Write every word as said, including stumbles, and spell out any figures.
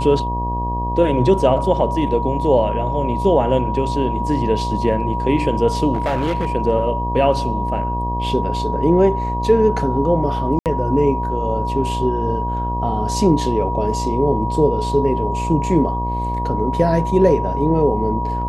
说，对，你就只要做好自己的工作，然后你做完了，你就是你自己的时间，你可以选择吃午饭，你也可以选择不要吃午饭。是的，是的，因为这个可能跟我们行业的那个就是啊、呃、性质有关系，因为我们做的是那种数据嘛，可能偏 I T 类的，因为我们